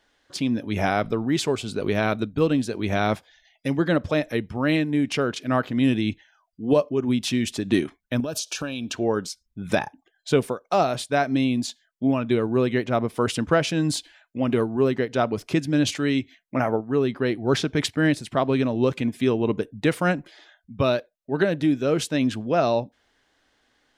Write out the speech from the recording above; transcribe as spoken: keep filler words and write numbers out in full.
team that we have, the resources that we have, the buildings that we have, and we're going to plant a brand new church in our community, what would we choose to do? And let's train towards that. So for us, that means we want to do a really great job of first impressions. We want to do a really great job with kids ministry. We want to have a really great worship experience. It's probably going to look and feel a little bit different, but we're going to do those things well.